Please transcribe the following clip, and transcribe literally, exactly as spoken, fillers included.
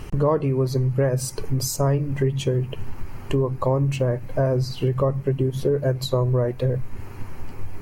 Gordy was impressed and signed Richard to a contract as record producer and songwriter.